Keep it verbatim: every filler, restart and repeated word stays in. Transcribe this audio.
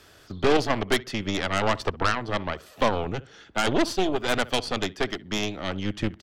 The Bills on the big T V, and I watch the Browns on my phone. Now, I will say with N F L Sunday Ticket being on YouTube